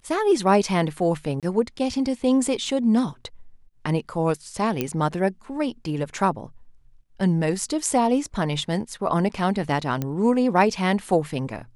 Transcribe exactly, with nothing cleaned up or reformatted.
Sally's right-hand forefinger would get into things it should not, and it caused Sally's mother a great deal of trouble. And most of Sally's punishments were on account of that unruly right-hand forefinger.